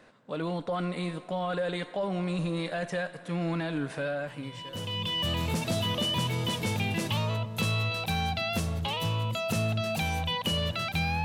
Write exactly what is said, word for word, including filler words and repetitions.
ولوطا إذ قال لقومه أتأتون الفاحشة